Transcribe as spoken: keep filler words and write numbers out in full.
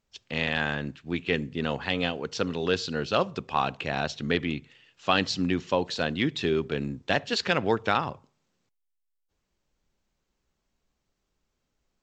and we can, you know, hang out with some of the listeners of the podcast and maybe find some new folks on YouTube. And that just kind of worked out.